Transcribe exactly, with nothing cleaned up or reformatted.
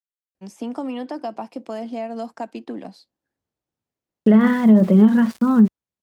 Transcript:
En cinco minutos capaz que podés leer dos capítulos. Claro, tenés razón.